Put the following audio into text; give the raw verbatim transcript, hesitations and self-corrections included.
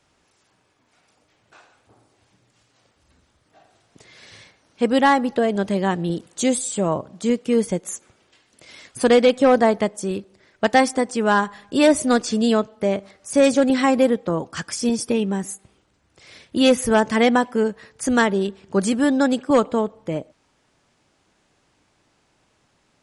ヘブライ人への手紙じゅっ章じゅうきゅう節。それで兄弟たち、私たちはイエスの血によって聖所に入れると確信しています。イエスは垂れ幕、つまりご自分の肉を通って